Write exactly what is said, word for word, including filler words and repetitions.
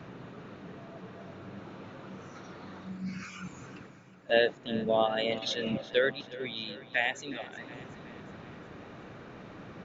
F N Y engine thirty-three passing by.